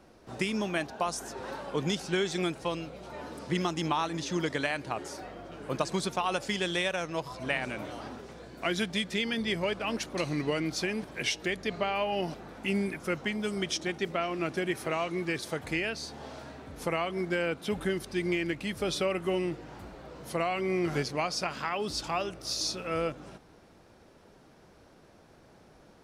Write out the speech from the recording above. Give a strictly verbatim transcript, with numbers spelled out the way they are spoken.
dem Moment passt und nicht Lösungen von, wie man die mal in der Schule gelernt hat. Und das müssen für alle viele Lehrer noch lernen. Also die Themen, die heute angesprochen worden sind, Städtebau in Verbindung mit Städtebau natürlich Fragen des Verkehrs, Fragen der zukünftigen Energieversorgung, Fragen des Wasserhaushalts, äh,